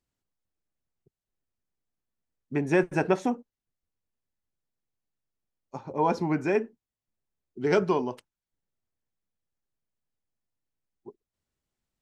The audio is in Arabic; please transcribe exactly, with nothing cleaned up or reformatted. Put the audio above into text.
بن زايد ذات نفسه. هو اسمه بن زايد بجد والله.